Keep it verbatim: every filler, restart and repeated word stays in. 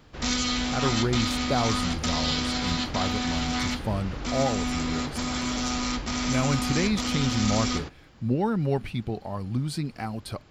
How to raise thousands of dollars in private money to fund all of your real estate. Now, in today's changing market, more and more people are losing out to